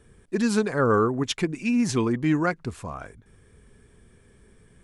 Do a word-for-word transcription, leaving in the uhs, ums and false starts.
It is an error which can easily be rectified.